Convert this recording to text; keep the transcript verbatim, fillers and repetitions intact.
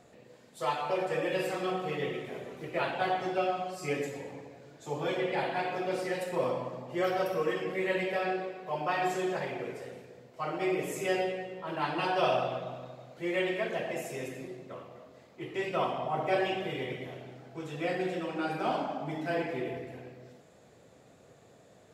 So after generation of free radical, it attack to the C H four. So when it attack to the C H four, here the chlorine free radical combines with hydrogen, forming H C l and another free radical, that is C H three dot. It is the organic free radical, whose name is known as the methyl free radical.